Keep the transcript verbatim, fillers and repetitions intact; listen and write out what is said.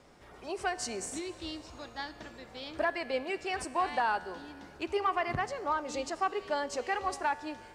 infantis. mil e quinhentos bordado para bebê. Para bebê, mil e quinhentos bordado. E tem uma variedade enorme, gente, é fabricante. Eu quero mostrar aqui